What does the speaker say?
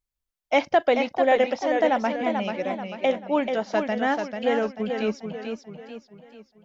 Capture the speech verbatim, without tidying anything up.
Esta película representa la magia negra, el culto a Satanás y el ocultismo.